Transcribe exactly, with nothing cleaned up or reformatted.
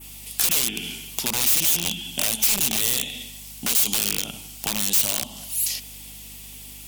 그를 부르시는 주님의 모습을 보면서